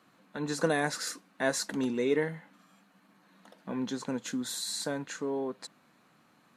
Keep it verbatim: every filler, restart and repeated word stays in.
I'm just gonna ask ask me later. I'm just gonna choose central.